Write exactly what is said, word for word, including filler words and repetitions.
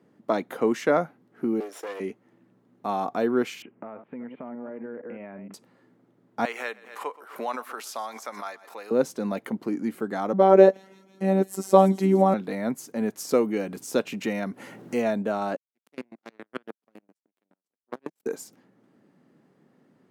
by Kosha, who is a uh, Irish uh, singer-songwriter, and I had put one of her songs on my playlist and like completely forgot about it. And it's the song "Do You Want to Dance?" and it's so good. It's such a jam. And uh, what is this?